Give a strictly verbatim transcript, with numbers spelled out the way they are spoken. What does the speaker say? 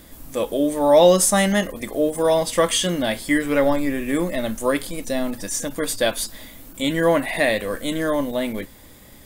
the overall assignment or the overall instruction, that here's what I want you to do, and then breaking it down into simpler steps in your own head or in your own language.